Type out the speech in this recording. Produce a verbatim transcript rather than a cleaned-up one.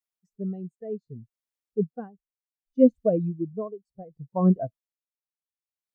It's the main station. In fact, just where you would not expect to find a